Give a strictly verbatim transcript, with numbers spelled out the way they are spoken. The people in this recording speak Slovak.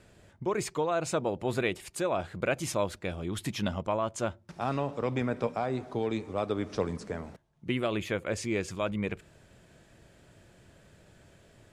Boris Kollár sa bol pozrieť v celách bratislavského justičného paláca. Áno, robíme to aj kvôli Vladovi Pčolinskému. Bývalý šéf es í es Vladimír